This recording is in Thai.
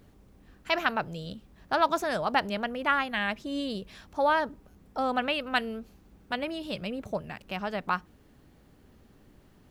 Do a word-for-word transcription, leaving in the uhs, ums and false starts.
ให้ไปทำแบบนี้แล้วเราก็เสนอว่าแบบนี้มันไม่ได้นะพี่เพราะว่าเออมันไม่มันมันไม่มีเหตุไม่มีผลอะแกเข้าใจปะ